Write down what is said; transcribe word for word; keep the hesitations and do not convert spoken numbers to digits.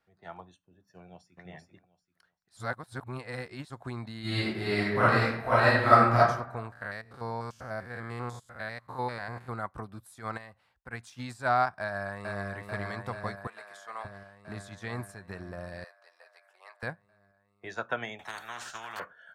mettiamo a disposizione dei nostri clienti. Isso quindi eh, qual, è, qual è il vantaggio concreto? Cioè, meno spreco e anche una produzione precisa eh, in riferimento a poi quelle che sono le esigenze del, del, del cliente? Esattamente, non solo.